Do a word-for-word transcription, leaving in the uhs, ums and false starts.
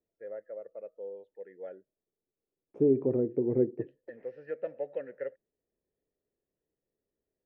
se va a acabar para todos por igual. Sí, correcto, correcto. Entonces yo tampoco creo